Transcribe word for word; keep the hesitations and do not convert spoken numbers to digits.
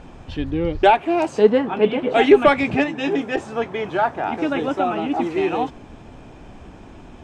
Should do it. Jackass? They did. I mean, they did. Are you fucking kidding? They think this is like being Jackass. You can like look on my YouTube channel.